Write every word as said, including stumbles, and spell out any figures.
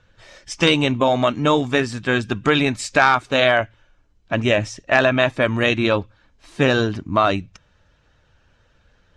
Staying in Beaumont, no visitors, the brilliant staff there. And yes, L M F M radio filled my